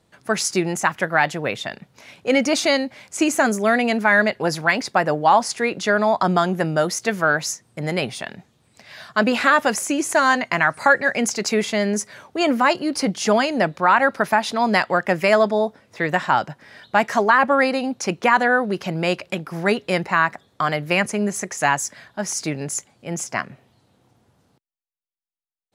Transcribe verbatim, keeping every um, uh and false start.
for students after graduation. In addition, C S U N's learning environment was ranked by the Wall Street Journal among the most diverse in the nation. On behalf of C S U N and our partner institutions, we invite you to join the broader professional network available through the Hub. By collaborating together, we can make a great impact on advancing the success of students in STEM.